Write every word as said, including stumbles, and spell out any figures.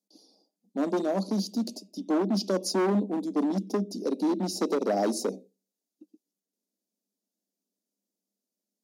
Man benachrichtigt die Bodenstation und übermittelt die Ergebnisse der Reise.